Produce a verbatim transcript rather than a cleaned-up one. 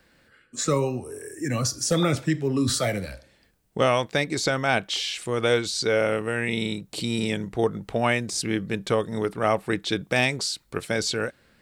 So, you know, sometimes people lose sight of that. Well, thank you so much for those uh, very key, important points. We've been talking with Ralph Richard Banks, professor